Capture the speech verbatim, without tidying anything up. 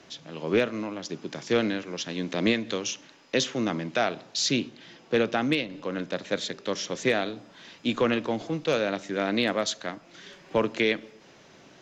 El Gobierno, las diputaciones, los ayuntamientos, es fundamental, sí, pero también con el tercer sector social y con el conjunto de la ciudadanía vasca, porque